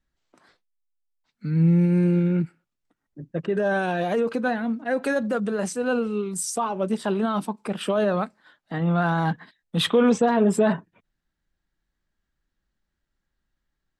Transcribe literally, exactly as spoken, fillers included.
امم انت كده. ايوه كده يا عم، ايوه كده، ابدأ بالأسئلة الصعبة دي، خلينا افكر شوية بقى. يعني ما مش كله سهل سهل.